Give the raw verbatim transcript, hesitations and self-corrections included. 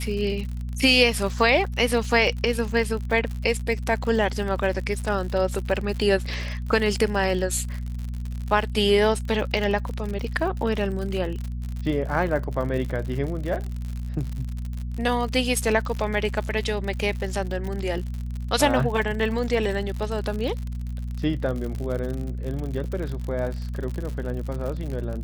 Sí, sí, eso fue, eso fue, eso fue súper espectacular. Yo me acuerdo que estaban todos súper metidos con el tema de los partidos, pero ¿era la Copa América o era el Mundial? Sí, ay, la Copa América, dije mundial. No, dijiste la Copa América, pero yo me quedé pensando en Mundial. O sea, ¿no Ah, jugaron el Mundial el año pasado también? sí, también jugaron el mundial, pero eso fue, as- creo que no fue el año pasado, sino el